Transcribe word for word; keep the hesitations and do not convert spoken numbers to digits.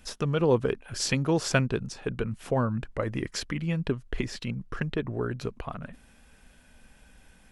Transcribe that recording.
It's the middle of it. A single sentence had been formed by the expedient of pasting printed words upon it.